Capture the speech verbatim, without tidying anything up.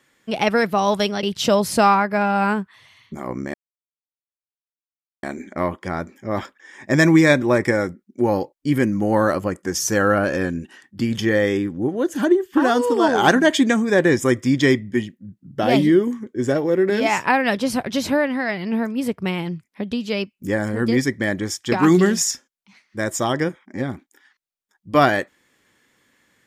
ever evolving, like Rachel Saga. Oh man. And oh god. Oh. And then we had like a well, even more of like the Sarah and D J. What's how do you pronounce oh. the last? I don't actually know who that is. Like D J B- Bayou, yeah. Is that what it is? Yeah, I don't know. Just just her and her and her Music Man, her D J. Yeah, her, her Music Man. Just, just rumors. That saga. Yeah, but